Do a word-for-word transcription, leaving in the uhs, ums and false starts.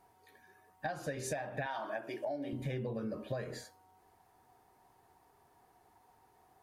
As they sat down at the only table in the place.